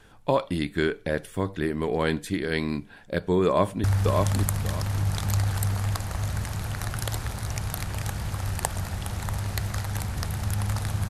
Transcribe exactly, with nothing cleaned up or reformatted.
og ikke at forglemme orienteringen af både offentligt og offentligt og offentligt.